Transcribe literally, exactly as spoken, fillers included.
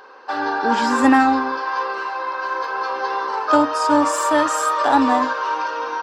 už znal to, co se stane.